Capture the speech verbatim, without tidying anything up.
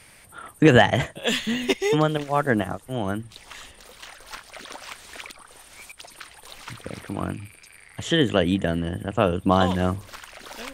Look at that. I'm underwater now. Come on. Okay, come on. I should have let you done this. I thought it was mine, oh. though.